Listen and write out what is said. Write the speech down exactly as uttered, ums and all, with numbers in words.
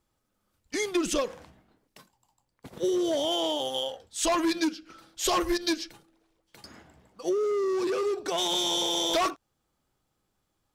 İndir Sarp. Oha! Sarp indir. Sarp indir. Oo, yarım kal. Tak.